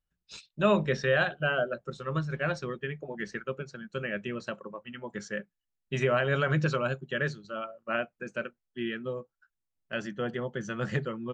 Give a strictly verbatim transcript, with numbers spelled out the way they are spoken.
No, aunque sea la- las personas más cercanas, seguro tienen como que cierto pensamiento negativo, o sea, por más mínimo que sea. Y si vas a leer la mente, solo vas a escuchar eso, o sea, vas a estar viviendo así todo el tiempo pensando que todo el mundo